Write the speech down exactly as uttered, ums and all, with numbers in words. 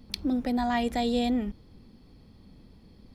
มึงเป็นอะไรใจเย็น